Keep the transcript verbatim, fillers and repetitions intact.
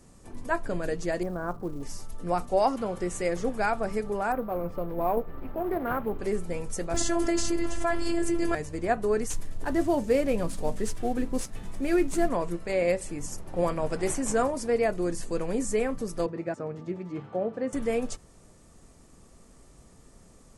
da Câmara de Arenápolis. No acórdão, o T C E julgava regular o balanço anual e condenava o presidente Sebastião Teixeira de Farias e demais vereadores a devolverem aos cofres públicos mil e dezenove U P Fs. Com a nova decisão, os vereadores foram isentos da obrigação de dividir com o presidente